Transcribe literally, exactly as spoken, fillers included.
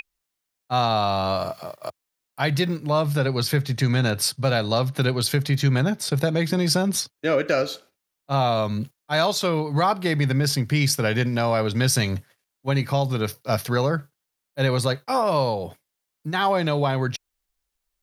Uh, I didn't love that it was fifty-two minutes, but I loved that it was fifty-two minutes, if that makes any sense. No, it does. Um, I also, Rob gave me the missing piece that I didn't know I was missing when he called it a, a thriller. And it was like, oh, now I know why we're